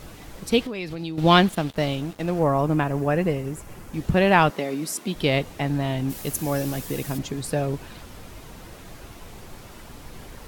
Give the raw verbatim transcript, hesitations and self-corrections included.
The takeaway is when you want something in the world, no matter what it is, you put it out there, you speak it, and then it's more than likely to come true. So